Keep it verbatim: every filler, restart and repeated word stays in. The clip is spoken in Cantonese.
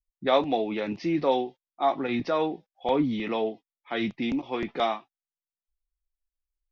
有無人知道鴨脷洲海怡路係點去㗎